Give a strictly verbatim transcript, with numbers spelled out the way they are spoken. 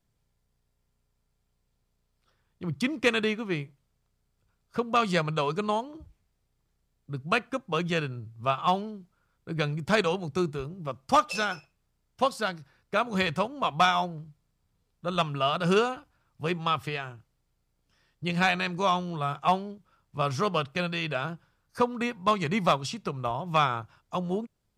Nhưng mà chính Kennedy quý vị không bao giờ mà đội cái nón được back up bởi gia đình, và ông đã gần như thay đổi một tư tưởng và thoát ra thoát ra cả một hệ thống mà ba ông đã lầm lỡ, đã hứa với mafia. Nhưng hai anh em của ông là ông và Robert Kennedy đã không đi bao giờ đi vào cái system đó, và ông muốn